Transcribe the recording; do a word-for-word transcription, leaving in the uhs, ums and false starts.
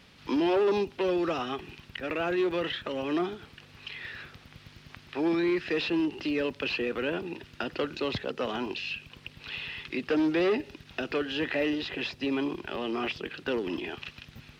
Malam Paura, ke Radio Barcelona. Pugui fer sentir el pessebre a tots els catalans i també a tots aquells que estimen a la nostra Catalunya.